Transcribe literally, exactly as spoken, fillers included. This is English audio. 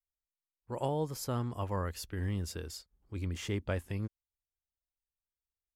We're all the sum of our experiences. We can be shaped by things